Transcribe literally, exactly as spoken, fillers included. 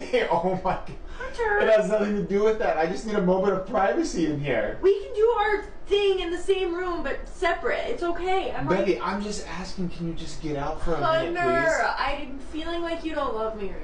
Oh my god. Hunter. It has nothing to do with that. I just need a moment of privacy in here. We can do our thing in the same room, but separate. It's okay. I'm Betty, like, I'm just asking, can you just get out for a Hunter, minute, please? I'm feeling like you don't love me right